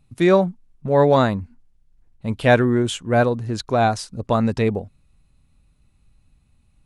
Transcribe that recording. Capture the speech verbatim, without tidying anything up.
Feel, more wine." And Caderousse rattled his glass upon the table.